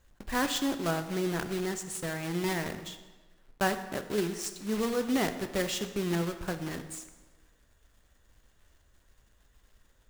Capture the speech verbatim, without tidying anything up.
A passionate love may not be necessary in marriage, but at least you will admit that there should be no repugnance.